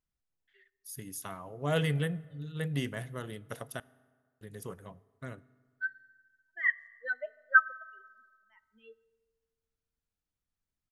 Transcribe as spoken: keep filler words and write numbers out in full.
สี่สาวไวโอลินเล่นเล่นดีไหมไวโอลินประทับใจเล่นในส่วนของเออแบบเราได้เราปกติแบบใน